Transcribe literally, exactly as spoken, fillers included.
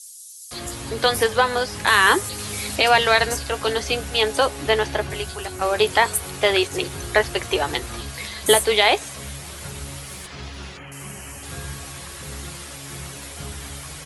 Entonces vamos a evaluar nuestro conocimiento de nuestra película favorita de Disney, respectivamente. ¿La tuya es?